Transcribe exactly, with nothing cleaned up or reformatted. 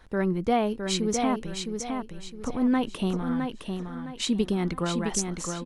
During the day, During she, the was day she was happy. She was but happy. When night came on, night came on, she began to grow restless.